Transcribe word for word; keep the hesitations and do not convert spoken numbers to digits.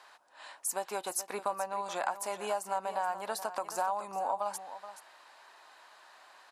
Svätý Otec pripomenul, že acédia znamená nedostatok záujmu o vlast...